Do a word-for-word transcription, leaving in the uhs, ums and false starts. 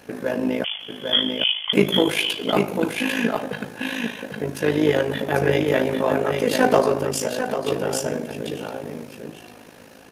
venni, venni. Itt most, na, itt most, na. Mint hogy ilyen emlékeim vannak, és hát azóta is szeretném csinálni.